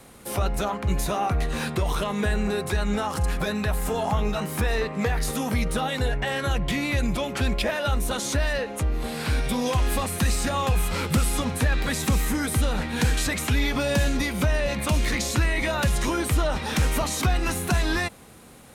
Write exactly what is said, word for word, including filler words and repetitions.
verdammten Tag. Doch am Ende der Nacht, wenn der Vorhang dann fällt, merkst du, wie deine Energie in dunklen Kellern zerschellt. Du opferst dich auf, wirst zum Teppich für Füße, schickst Liebe in die Welt und kriegst Schläge als Grüße, verschwendest dein Leben.